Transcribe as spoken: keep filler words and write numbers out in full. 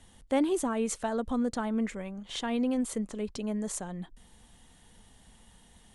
Then his eyes fell upon the diamond ring, shining and scintillating in the sun.